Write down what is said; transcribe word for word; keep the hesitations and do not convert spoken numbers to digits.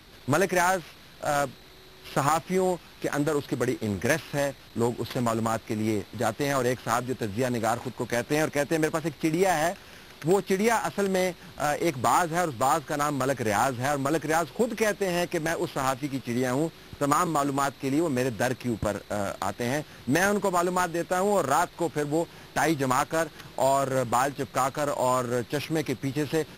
मलिक रियाज सहाफ़ियों के अंदर उसकी बड़ी इंग्रेस है, लोग उससे मालूमात के लिए जाते हैं। और एक साहब जो तज्जिया निगार खुद को कहते हैं और कहते हैं मेरे पास एक चिड़िया है, वो चिड़िया असल में एक बाज है और उस बाज का नाम मलिक रियाज है। और मलिक रियाज खुद कहते हैं कि मैं उस सहाफ़ी की चिड़िया हूँ, तमाम मालूमात के लिए वो मेरे दर के ऊपर आते हैं, मैं उनको मालूमात देता हूँ और रात को फिर वो टाई जमा कर और बाल चिपका कर और चश्मे के पीछे से